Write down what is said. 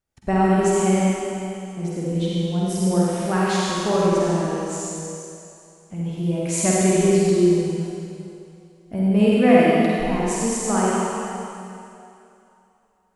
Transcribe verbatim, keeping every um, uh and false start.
bowed his head as the vision once more flashed before his eyes, and he accepted his doom and made ready to pass his life